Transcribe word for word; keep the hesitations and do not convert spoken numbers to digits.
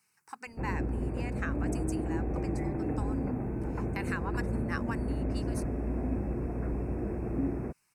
พอเป็นแบบนี้เนี่ยถามว่าจริงๆแล้วก็เป็นช่วงต้นๆแต่ถามว่ามาถึงณวันนี้พี่ก็